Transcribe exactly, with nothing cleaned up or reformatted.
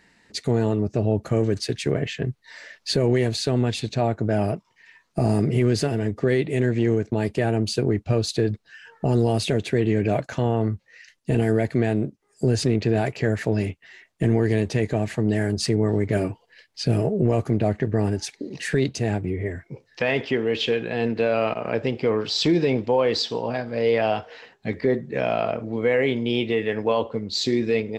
what's going on with the whole COVID situation. So we have so much to talk about. Um, he was on a great interview with Mike Adams that we posted on lost arts radio dot com, and I recommend listening to that carefully. And we're going to take off from there and see where we go. So welcome, Doctor Braun. It's a treat to have you here. Thank you, Richard. And uh, I think your soothing voice will have a, uh, a good, uh, very needed and welcome soothing